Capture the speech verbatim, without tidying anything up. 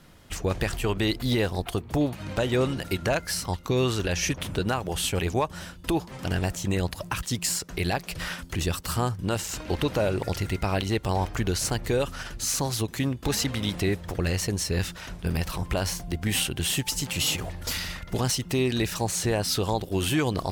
Fois perturbée hier entre Pau, Bayonne et Dax, en cause la chute d'un arbre sur les voies, tôt dans la matinée entre Artix et Lac. Plusieurs trains, neuf au total, ont été paralysés pendant plus de cinq heures, sans aucune possibilité pour la S N C F de mettre en place des bus de substitution. Pour inciter les Français à se rendre aux urnes